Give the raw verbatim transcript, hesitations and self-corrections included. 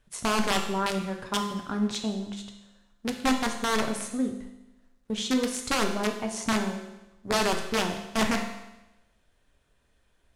Snowdrop lay in her coffin unchanged, looking as though asleep, for she was still white as snow, red as blood.